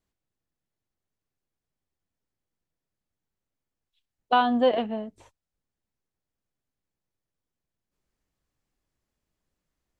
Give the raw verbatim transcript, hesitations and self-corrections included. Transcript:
Ben de evet.